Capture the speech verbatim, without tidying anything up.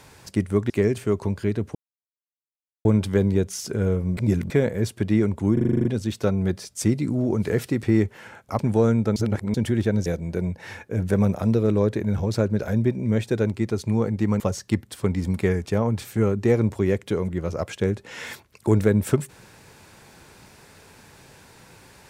Es geht wirklich Geld für konkrete Projekte. Und wenn jetzt ähm, S P D und Grüne sich dann mit C D U und F D P abgeben wollen, dann sind das natürlich eine Serden. Denn äh, wenn man andere Leute in den Haushalt mit einbinden möchte, dann geht das nur, indem man was gibt von diesem Geld, ja, und für deren Projekte irgendwie was abstellt. Und wenn fünf